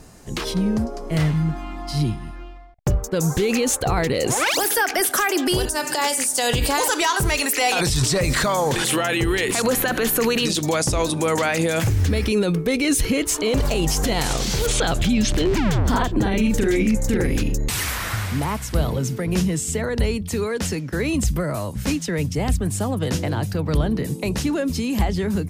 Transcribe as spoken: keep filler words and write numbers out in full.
Q M G. The biggest artists. What's up? It's Cardi B. What's up, guys? It's Doja Cat. What's up, y'all? It's Megan Thee Stallion. This is J. Cole. This is Roddy Ricch. Hey, what's up? It's Saweetie. This your boy Soulja Boy right here. Making the biggest hits in H-Town. What's up, Houston? Hot ninety-three point three. Maxwell is bringing his Serenade Tour to Greensboro, featuring Jasmine Sullivan and October London. And Q M G has your hook